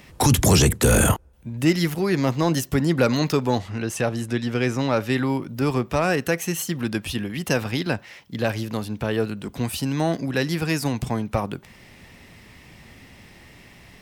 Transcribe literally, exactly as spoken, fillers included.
Coup de projecteur. Deliveroo est maintenant disponible à Montauban. Le service de livraison à vélo de repas est accessible depuis le huit avril. Il arrive dans une période de confinement où la livraison prend une part de